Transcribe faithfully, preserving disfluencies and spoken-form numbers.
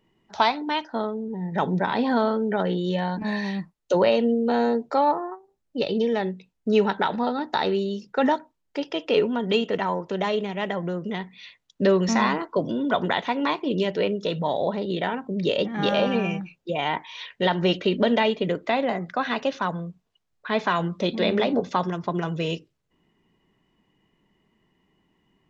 thoáng mát hơn, à, rộng rãi hơn, rồi ờ, Ừ. tụi em ờ, có dạng như là nhiều hoạt động hơn á, tại vì có đất. cái cái kiểu mà đi từ đầu từ đây nè ra đầu đường nè, đường Ừ. xá nó cũng rộng rãi thoáng mát, ví dụ như là tụi em chạy bộ hay gì đó nó cũng dễ dễ nè. À. Dạ. Làm việc thì bên đây thì được cái là có hai cái phòng, hai phòng thì tụi em lấy Ừ. một phòng làm phòng làm việc.